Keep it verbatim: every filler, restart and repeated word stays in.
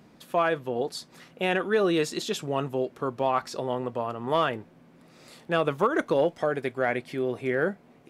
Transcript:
five volts, and it really is, it's just one volt per box along the bottom line. Now the vertical part of the Graticule here